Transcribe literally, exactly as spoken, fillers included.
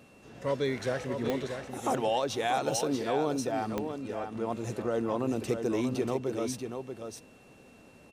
Probably exactly what you wanted. It was, yeah. Listen, you know, and um, you know, we wanted to hit the ground running and take the lead, you know, because you know because.